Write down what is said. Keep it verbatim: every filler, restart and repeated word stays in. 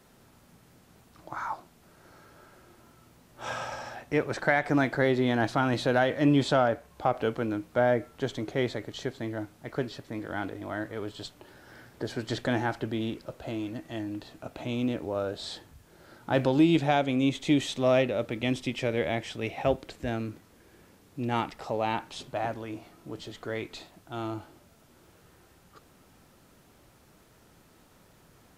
Wow. It was cracking like crazy, and I finally said, I and you saw I popped open the bag just in case I could shift things around. I couldn't shift things around anywhere. It was just, this was just going to have to be a pain, and a pain it was. I believe having these two slide up against each other actually helped them not collapse badly, which is great. Uh,